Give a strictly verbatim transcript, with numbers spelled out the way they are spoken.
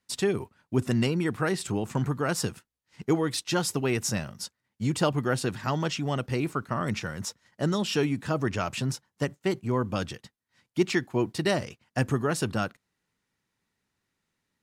too, with the Name Your Price tool from Progressive. It works just the way it sounds. You tell Progressive how much you want to pay for car insurance, and they'll show you coverage options that fit your budget. Get your quote today at progressive dot com.